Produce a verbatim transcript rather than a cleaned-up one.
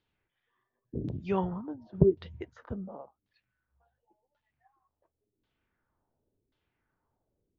Your woman's wit hits the mark.